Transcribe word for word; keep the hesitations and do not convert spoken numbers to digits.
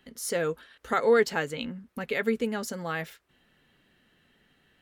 So prioritizing, like everything else in life,